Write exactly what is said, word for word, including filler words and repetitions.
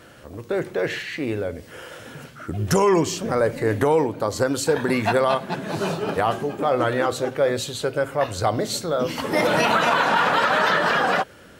No to, to je šílený. Dolů jsme letěli, dolů, ta zem se blížila. Já koukal na ně a jsem říkal, jestli se ten chlap zamyslel.